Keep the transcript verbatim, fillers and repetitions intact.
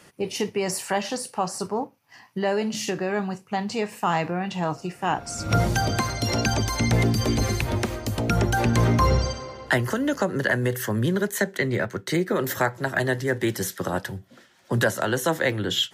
It should be as fresh as possible, low in sugar and with plenty of fiber and healthy fats. Ein Kunde kommt mit einem Metformin-Rezept in die Apotheke und fragt nach einer Diabetesberatung. Und das alles auf Englisch.